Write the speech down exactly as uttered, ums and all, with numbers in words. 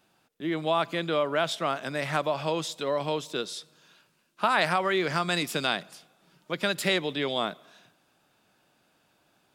You can walk into a restaurant and they have a host or a hostess. Hi, how are you? How many tonight? What kind of table do you want?